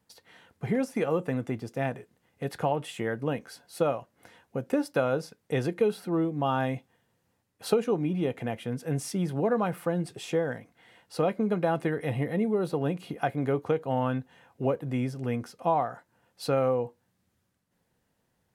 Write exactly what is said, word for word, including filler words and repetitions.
But here's the other thing that they just added. It's called shared links. So what this does is it goes through my social media connections and sees what are my friends sharing. So I can come down there and here, anywhere there's a link, I can go click on what these links are. So